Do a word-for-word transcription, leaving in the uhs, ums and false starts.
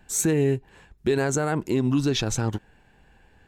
سه، به نظرم امروزش اصلا